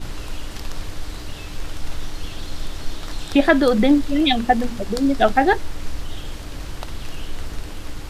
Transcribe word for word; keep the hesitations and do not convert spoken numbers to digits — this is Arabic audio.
في حد قدامك يعني، او حد مقدم لك او حاجه؟